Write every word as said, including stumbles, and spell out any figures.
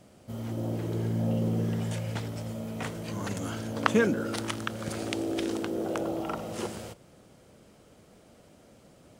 On the tender.